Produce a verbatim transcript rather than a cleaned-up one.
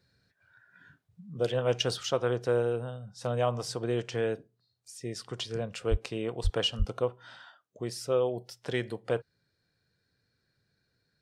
Вероятно вече слушателите се надявам да се убедили, че си изключителен човек и успешен такъв. Кои са от три до пет